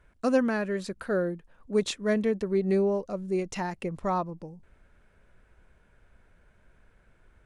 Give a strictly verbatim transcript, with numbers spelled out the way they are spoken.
Other matters occurred which rendered the renewal of the attack improbable.